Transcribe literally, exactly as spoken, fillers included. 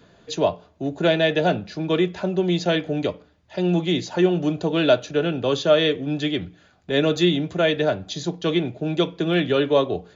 치와 우크라이나에 대한 중거리 탄도미사일 공격, 핵무기 사용 문턱을 낮추려는 러시아의 움직임, 에너지 인프라에 대한 지속적인 공격 등을 열거하고